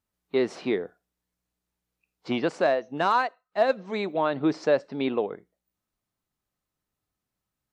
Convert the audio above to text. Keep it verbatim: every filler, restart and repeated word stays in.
is here. Jesus says, not everyone who says to me, Lord.